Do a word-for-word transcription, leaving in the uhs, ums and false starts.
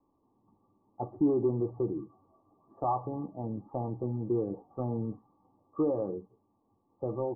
appeared in the city, shouting and chanting their strange prayers. Several